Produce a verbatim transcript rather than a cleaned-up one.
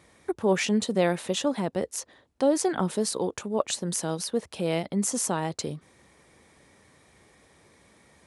In proportion to their official habits, those in office ought to watch themselves with care in society.